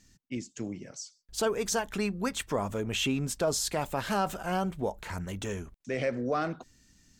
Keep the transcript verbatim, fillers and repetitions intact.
is two years. So exactly which Bravo machines does Scaffer have and what can they do? They have one